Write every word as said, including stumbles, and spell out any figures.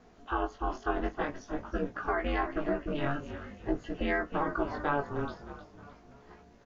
Possible side effects include cardiac arrhythmias and severe bronchospasms.